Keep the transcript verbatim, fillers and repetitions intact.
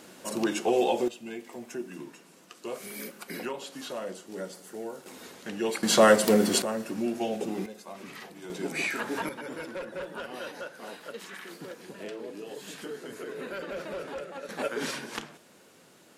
to which all others may contribute. But Jos decides who has the floor, and Jos decides when it is time to move on to the next item on the agenda.